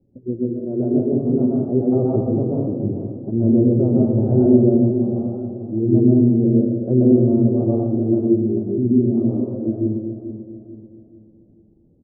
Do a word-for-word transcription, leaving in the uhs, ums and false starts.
أي آخر أن الإنسان يتعلم ينمي علما سواء من الدين أو